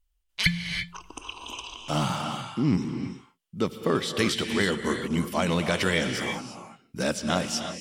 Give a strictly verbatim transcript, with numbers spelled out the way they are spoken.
Ah, mmm. The first taste of rare bourbon you finally got your hands on. That's nice.